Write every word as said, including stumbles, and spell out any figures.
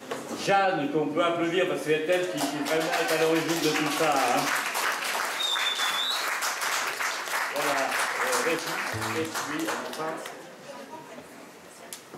Jeanne, qu'on peut applaudir parce que c'est elle qui, qui vraiment est à l'origine de tout ça. Hein. Voilà, euh, Régis, et puis, on passe.